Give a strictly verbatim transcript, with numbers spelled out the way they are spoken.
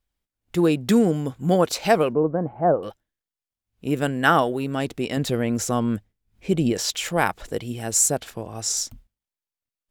to a doom more terrible than hell. Even now we might be entering some hideous trap that he has set for us."